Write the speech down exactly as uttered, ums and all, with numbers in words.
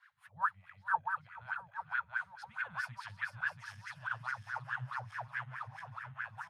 Speaking of